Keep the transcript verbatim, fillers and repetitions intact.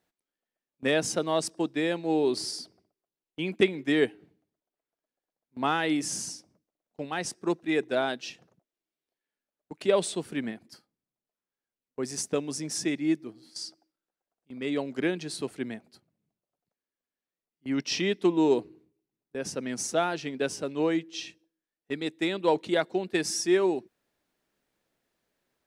Nessa nós podemos entender mais, com mais propriedade, o que é o sofrimento, pois estamos inseridos em meio a um grande sofrimento. E o título dessa mensagem, dessa noite, remetendo ao que aconteceu